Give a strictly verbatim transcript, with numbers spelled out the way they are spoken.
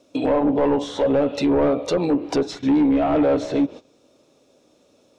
وأفضل الصلاة وأتم التسليم على سيدنا